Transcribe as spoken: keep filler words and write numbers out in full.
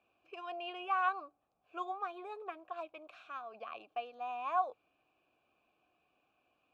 พี่วันนี้หรือยังรู้ไหมเรื่องนั้นกลายเป็นข่าวใหญ่ไปแล้ว